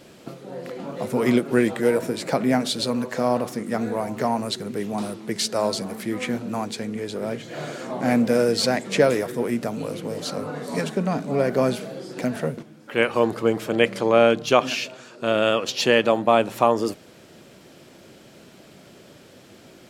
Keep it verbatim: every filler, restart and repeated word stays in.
I thought he looked really good. I thought there's a couple of youngsters on the card. I think young Ryan Garner is going to be one of the big stars in the future, nineteen years of age. And uh, Zach Jelly, I thought he'd done well as well. So, yeah, it was a good night. All our guys came through. Great homecoming for Nicola. Josh uh, was cheered on by the fans as